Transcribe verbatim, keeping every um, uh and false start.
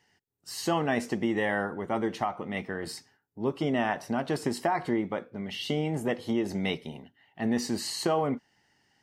so nice to be there with other chocolate makers, looking at not just his factory, but the machines that he is making. And this is so important.